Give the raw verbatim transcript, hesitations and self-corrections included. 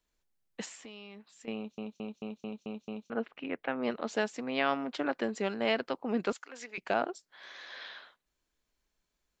Sí, sí. Pero es que yo también, o sea, sí me llama mucho la atención leer documentos clasificados,